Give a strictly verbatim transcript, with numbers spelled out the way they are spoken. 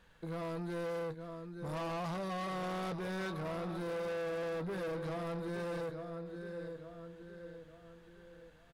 Gandhe, Mahabe Gandhe, Be Gandhe,